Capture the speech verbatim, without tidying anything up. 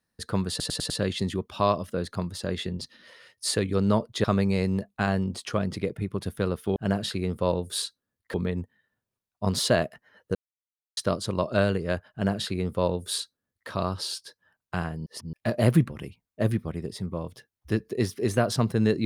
conversations, you're part of those conversations. So you're not just coming in and trying to get people to fill a form, and actually involves coming on set that starts a lot earlier and actually involves cast and everybody, everybody that's involved. Is, is that something that you